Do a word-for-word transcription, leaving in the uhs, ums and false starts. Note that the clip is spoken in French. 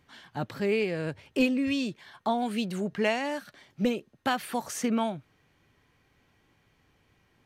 Après, euh, et lui a envie de vous plaire, mais pas forcément.